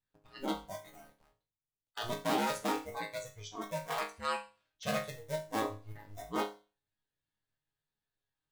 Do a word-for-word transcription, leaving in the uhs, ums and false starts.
از وقتی من کسی پیشنهاد داد کرد چرا که میگه